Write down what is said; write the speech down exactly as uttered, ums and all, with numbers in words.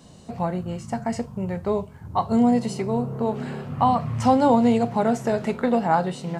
버리기 시작하실 분들도 어, 응원해주시고 또 어, 저는 오늘 이거 버렸어요 댓글도 달아주시면